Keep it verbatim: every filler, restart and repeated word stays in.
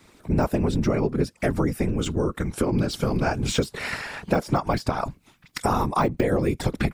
Nothing was enjoyable because everything was work and film this, film that. And it's just, that's not my style. Um, I barely took pictures.